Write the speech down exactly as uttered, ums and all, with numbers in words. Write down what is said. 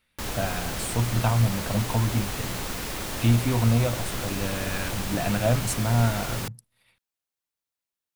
فالصوت بتاعهم هم كمان قوي جدا. في في اغنيه أص- ل- لانغام اسمها